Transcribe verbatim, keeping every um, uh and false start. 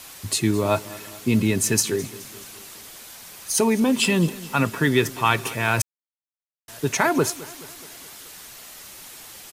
to uh, the Indians' history. So we mentioned on a previous podcast, the tribe was